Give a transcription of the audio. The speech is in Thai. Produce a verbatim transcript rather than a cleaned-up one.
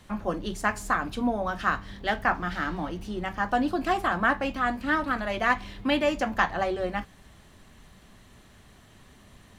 ผลอีกสักสามชั่วโมงอะค่ะแล้วกลับมาหาหมออีกทีนะคะตอนนี้คนไข้สามารถไปทานข้าวทานอะไรได้ไม่ได้จำกัดอะไรเลยนะ